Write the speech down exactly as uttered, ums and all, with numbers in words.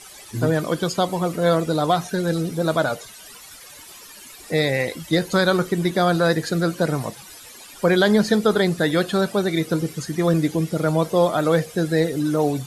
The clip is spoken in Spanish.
Uh-huh. Habían ocho sapos alrededor de la base del, del aparato. Eh, y estos eran los que indicaban la dirección del terremoto. Por el año ciento treinta y ocho después de Cristo, el dispositivo indicó un terremoto al oeste de Lou